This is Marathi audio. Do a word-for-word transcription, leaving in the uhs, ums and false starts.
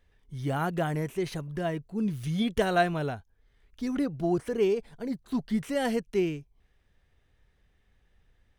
या गाण्याचे शब्द ऐकून वीट आलाय मला. केवढे बोचरे आणि चुकीचे आहेत ते.